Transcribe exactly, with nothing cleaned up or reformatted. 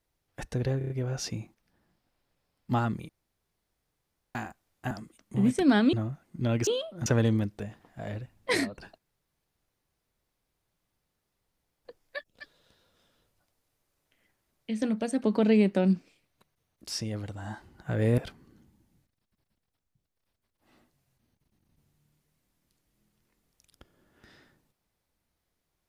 Esto creo que va así. Mami. Ah, ah, ¿Dice mami? No, no, que ¿Sí? se me lo inventé. A ver, la otra. Eso nos pasa poco reggaetón. Sí, es verdad. A ver.